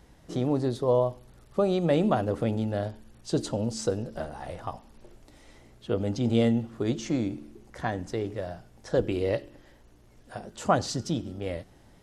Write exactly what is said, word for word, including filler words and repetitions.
题目就是说，婚姻美满的婚姻呢，是从神而来哈。所以我们今天回去看这个特别呃创世纪里面